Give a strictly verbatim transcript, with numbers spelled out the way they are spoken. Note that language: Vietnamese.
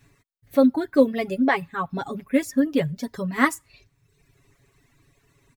Phần cuối cùng là những bài học mà ông Chris hướng dẫn cho Thomas.